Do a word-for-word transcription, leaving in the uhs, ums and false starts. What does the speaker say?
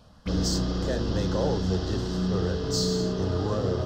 Peace can make all the difference in the world.